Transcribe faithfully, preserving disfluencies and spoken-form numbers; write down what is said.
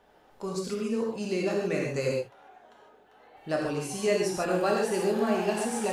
construido ilegalmente. La policía disparó balas de goma y gases